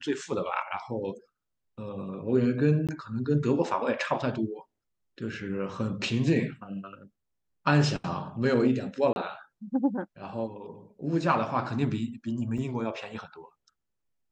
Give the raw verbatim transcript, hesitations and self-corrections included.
最富的吧。然后，呃，我感觉跟可能跟德国、法国也差不太多，就是很平静、很安详，没有一点波澜。然后物价的话，肯定比比你们英国要便宜很多。